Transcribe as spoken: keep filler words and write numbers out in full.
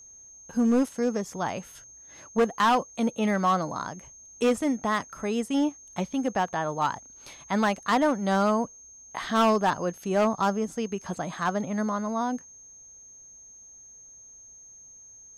who move through this life without an inner monologue. Isn't that crazy? I think about that a lot. And like, I don't know how that would feel, obviously, because I have an inner monologue.